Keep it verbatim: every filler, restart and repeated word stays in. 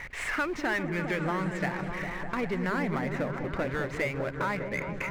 Sometimes, Mister Longstaff, I deny myself the pleasure of saying what I think.